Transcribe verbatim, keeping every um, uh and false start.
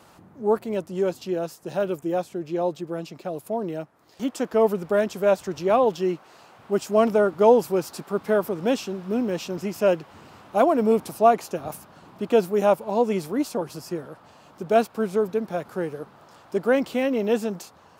working at the U S G S, the head of the astrogeology branch in California. He took over the branch of astrogeology, which one of their goals was to prepare for the mission, moon missions. He said, I want to move to Flagstaff because we have all these resources here. The best preserved impact crater. The Grand Canyon isn't